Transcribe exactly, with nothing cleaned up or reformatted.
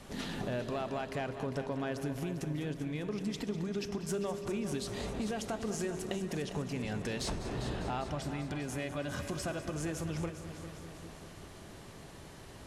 A BlaBlaCar conta com mais de vinte milhões de membros distribuídos por dezanove países e já está presente em três continentes. A aposta da empresa é agora reforçar a presença nos mercados.